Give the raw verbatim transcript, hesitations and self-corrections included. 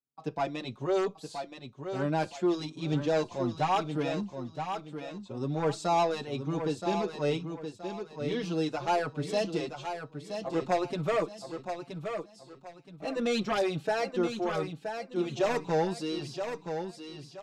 by many groups by many groups that are not truly evangelical in doctrine doctrine so the more solid a group is biblically group is biblically usually the higher percentage the higher percentage of Republican votes of Republican votes and the main driving factor for evangelicals is evangelicals is